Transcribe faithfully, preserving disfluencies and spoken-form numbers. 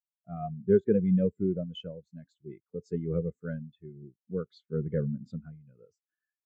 um, there's going to be no food on the shelves next week. Let's say you have a friend who works for the government and somehow you know this.